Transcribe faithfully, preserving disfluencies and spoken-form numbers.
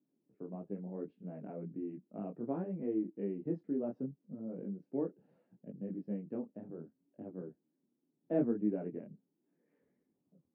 for Monte Mohoric tonight, I would be uh, providing a, a history lesson uh, in the sport and maybe saying, don't ever, ever, ever do that again.